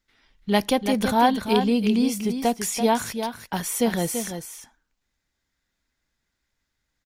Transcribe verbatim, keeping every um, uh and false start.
La cathédrale est l'église de Taxiarque à Serres.